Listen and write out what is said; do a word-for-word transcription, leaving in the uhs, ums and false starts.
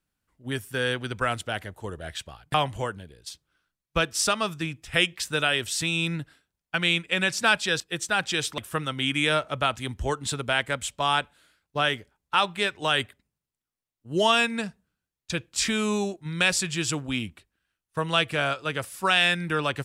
with the with the Browns' backup quarterback spot, how important it is. But some of the takes that I have seen, I mean, and it's not just it's not just like from the media about the importance of the backup spot. Like, I'll get like one to two messages a week from like a like a friend or like a